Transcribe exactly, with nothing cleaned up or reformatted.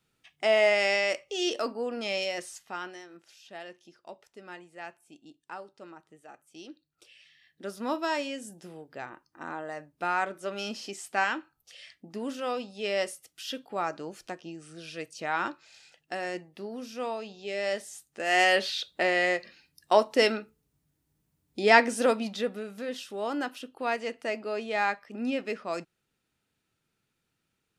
Eee, I ogólnie jest fanem wszelkich optymalizacji i automatyzacji. Rozmowa jest długa, ale bardzo mięsista. Dużo jest przykładów takich z życia. E, dużo jest też e, o tym, jak zrobić, żeby wyszło, na przykładzie tego, jak nie wychodzi.